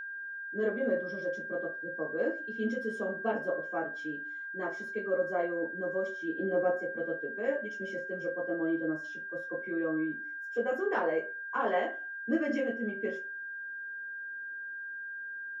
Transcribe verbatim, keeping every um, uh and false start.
My robimy dużo rzeczy prototypowych i Chińczycy są bardzo otwarci na wszystkiego rodzaju nowości, innowacje, prototypy. Liczmy się z tym, że potem oni do nas szybko skopiują i sprzedadzą dalej, ale my będziemy tymi pierwszymi